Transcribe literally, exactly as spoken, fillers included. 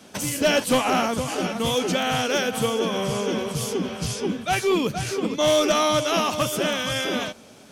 دیده تو هم نوکر تو بگو مولانا حسین